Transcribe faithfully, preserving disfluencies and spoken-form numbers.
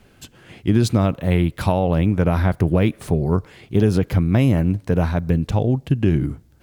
It is not a calling that I have to wait for. It is a command that I have been told to do.